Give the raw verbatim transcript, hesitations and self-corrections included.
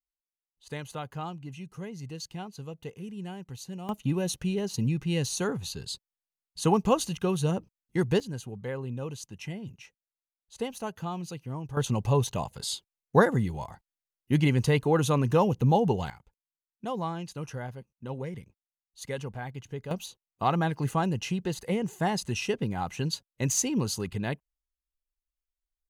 Stamps dot com gives you crazy discounts of up to eighty-nine percent off U S P S and U P S services. So when postage goes up, your business will barely notice the change. Stamps dot com is like your own personal post office, wherever you are. You can even take orders on the go with the mobile app. No lines, no traffic, no waiting. Schedule package pickups, automatically find the cheapest and fastest shipping options, and seamlessly connect